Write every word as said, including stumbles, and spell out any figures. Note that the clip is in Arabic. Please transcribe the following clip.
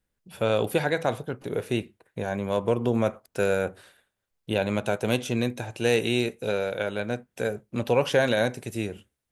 ف... وفي حاجات على فكرة بتبقى فيك، يعني ما برضو ما ت... يعني ما تعتمدش ان انت هتلاقي ايه آه، اعلانات، آه، ما تقرأش يعني الاعلانات كتير.